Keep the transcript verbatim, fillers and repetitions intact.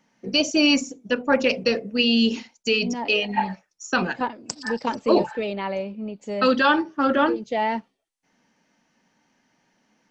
This is the project that we did no, in summer. We can't, we can't see oh. your screen, Ali. You need to hold on, hold on. Share.